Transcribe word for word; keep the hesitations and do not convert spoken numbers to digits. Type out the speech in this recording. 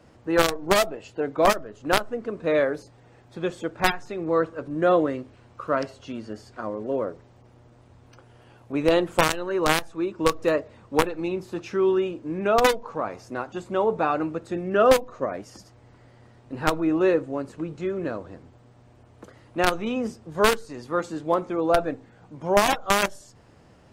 They are rubbish. They're garbage. Nothing compares to the surpassing worth of knowing Christ Jesus our Lord. We then finally, last week, looked at what it means to truly know Christ. Not just know about Him, but to know Christ, and how we live once we do know Him. Now these verses, verses one through eleven, brought us